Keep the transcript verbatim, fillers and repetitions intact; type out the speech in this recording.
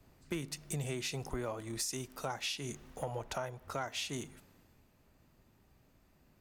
Beat in Haitian Creole, you say clasher. One more time, clasher.